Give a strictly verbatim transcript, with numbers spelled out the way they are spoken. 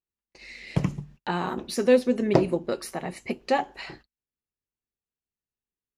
Um, so those were the medieval books that I've picked up.